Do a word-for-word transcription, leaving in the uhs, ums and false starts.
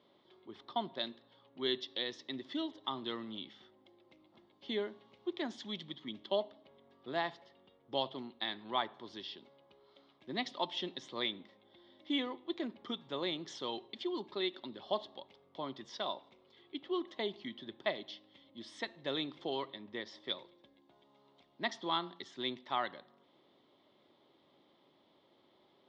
with content which is in the field underneath. Here we can switch between top, left, bottom and right position. The next option is link. Here we can put the link, so if you will click on the hotspot point itself, it will take you to the page you set the link for in this field. Next one is link target.